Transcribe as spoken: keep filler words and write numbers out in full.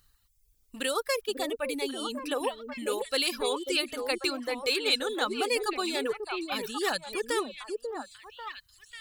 బ్రోకర్కి కనపడిన ఈ ఇంట్లో లోపలే హోమ్ థియేటర్ కట్టి ఉందంటే నేను నమ్మలేకపోయాను. అది అద్భుతం!